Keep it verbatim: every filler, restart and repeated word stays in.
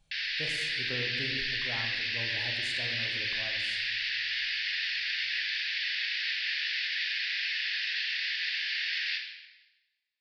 This you bury deep in the ground and roll a heavy stone over the place.